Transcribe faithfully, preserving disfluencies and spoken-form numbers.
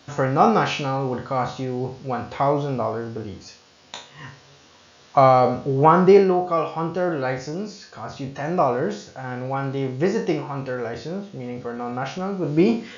for a non-national would cost you one thousand dollars Belize. Um, one day local hunter license costs you ten dollars, and one day visiting hunter license, meaning for non-nationals, would be